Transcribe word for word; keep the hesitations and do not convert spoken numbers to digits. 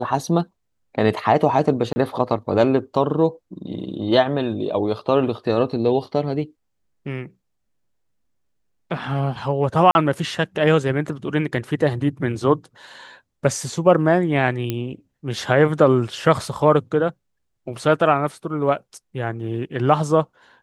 حاسمة كانت حياته وحياة البشرية في خطر، فده اللي اضطره يعمل أو يختار الاختيارات اللي هو اختارها دي. مم. آه، هو طبعا ما فيش شك، ايوه زي ما انت بتقول ان كان في تهديد من زود. بس سوبرمان يعني مش هيفضل شخص خارق كده ومسيطر على نفسه طول الوقت. يعني اللحظة